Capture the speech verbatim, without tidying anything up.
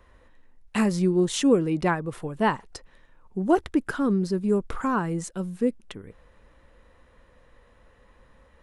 As you will surely die before that, what becomes of your prize of victory?"